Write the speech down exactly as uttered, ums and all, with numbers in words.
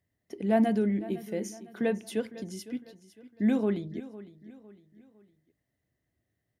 L'Anadolu Efes, club turc qui dispute l'Euroligue.